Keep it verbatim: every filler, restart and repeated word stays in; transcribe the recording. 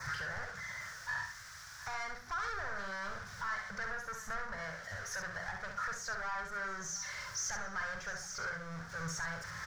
accurate. And finally, I, there was this moment, sort of, that I think crystallizes some of my interest in, in science